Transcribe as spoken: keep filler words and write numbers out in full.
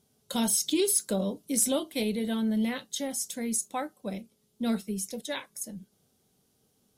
Kosciuszko is located on the Natchez Trace Parkway, northeast of Jackson.